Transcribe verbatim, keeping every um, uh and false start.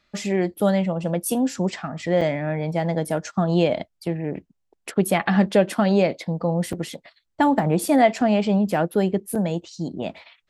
是做那种什么金属厂之类的人，人家那个叫创业，就是出家啊，叫创业成功，是不是？但我感觉现在创业是你只要做一个自媒体，